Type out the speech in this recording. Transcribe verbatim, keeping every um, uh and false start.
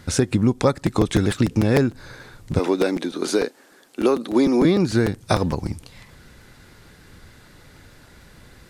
אז קיבלו פרקטיקות של איך להתנהל בעבודה עם בדידות. זה לא ווין ווין, זה ארבע ווין.